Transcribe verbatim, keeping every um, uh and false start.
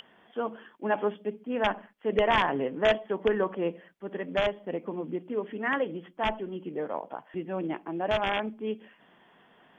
una prospettiva federale verso quello che potrebbe essere come obiettivo finale gli Stati Uniti d'Europa. Bisogna andare avanti